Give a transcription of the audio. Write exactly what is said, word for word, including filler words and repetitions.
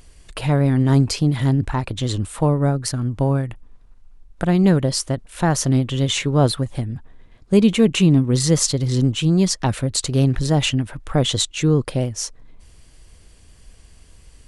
carrier nineteen hand packages and four rugs on board. But I noticed that, fascinated as she was with him, Lady Georgina resisted his ingenious efforts to gain possession of her precious jewel case.